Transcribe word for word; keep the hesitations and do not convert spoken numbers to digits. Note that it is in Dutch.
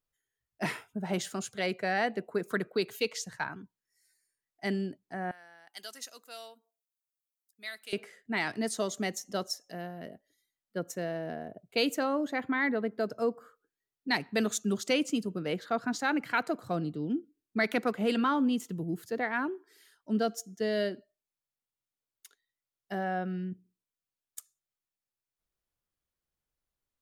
uh, bij wijze van spreken, hè, de quick, voor de quick fix te gaan. En, uh, en dat is ook wel, merk ik, nou ja, net zoals met dat, uh, dat uh, keto, zeg maar, dat ik dat ook, nou, ik ben nog, nog steeds niet op een weegschaal gaan staan. Ik ga het ook gewoon niet doen. Maar ik heb ook helemaal niet de behoefte daaraan. Omdat de, um,